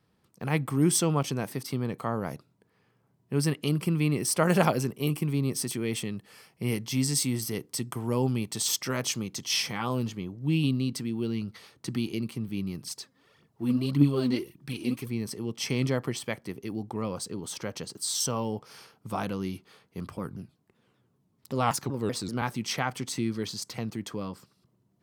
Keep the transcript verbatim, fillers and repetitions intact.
And I grew so much in that fifteen-minute car ride. It was an inconvenient, it started out as an inconvenient situation, and yet Jesus used it to grow me, to stretch me, to challenge me. We need to be willing to be inconvenienced. We need to be willing to be inconvenienced. It will change our perspective. It will grow us. It will stretch us. It's so vitally important. The last couple of verses, Matthew chapter two, verses ten through twelve.